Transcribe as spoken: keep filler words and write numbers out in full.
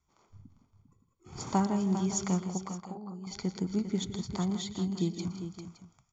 старая индийская кока кола если ты выпьешь ты станешь их детям